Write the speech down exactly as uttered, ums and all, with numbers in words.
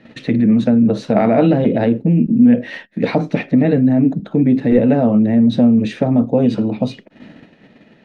مش تكذب مثلا، بس على الاقل هي... هيكون م- في- حاطط احتمال انها ممكن تكون بيتهيأ لها، وان هي مثلا مش فاهمه كويس اللي حصل.